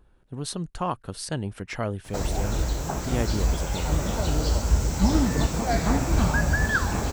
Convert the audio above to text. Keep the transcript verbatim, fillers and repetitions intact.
There was some talk of sending for Charlie Fairstone. The idea was a bit.